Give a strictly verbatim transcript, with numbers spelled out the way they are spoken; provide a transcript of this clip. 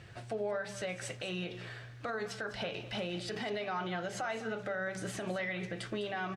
four, six, eight birds per page, depending on, you know, the size of the birds, the similarities between them.